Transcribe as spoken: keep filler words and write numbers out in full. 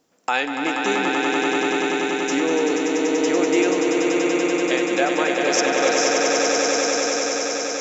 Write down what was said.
I'm meeting Theo- Theodil and Damai Crescent first.